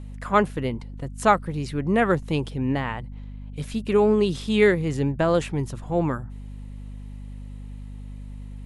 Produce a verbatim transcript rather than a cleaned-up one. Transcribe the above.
confident that Socrates would never think him mad if he could only hear his embellishments of Homer.